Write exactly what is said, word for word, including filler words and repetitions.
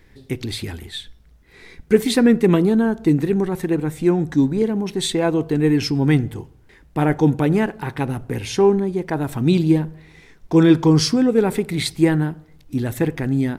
eclesiales. Precisamente mañana tendremos la celebración que hubiéramos deseado tener en su momento, para acompañar a cada persona y a cada familia con el consuelo de la fe cristiana y la cercanía